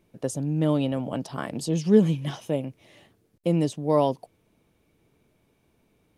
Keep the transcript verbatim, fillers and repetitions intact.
this a million and one times. There's really nothing in this world